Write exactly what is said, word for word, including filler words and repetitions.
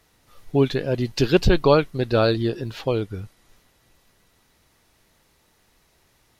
holte er die dritte Goldmedaille in Folge.